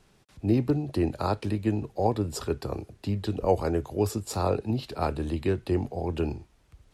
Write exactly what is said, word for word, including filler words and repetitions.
Neben den adligen Ordensrittern dienten auch eine große Zahl Nichtadelige dem Orden.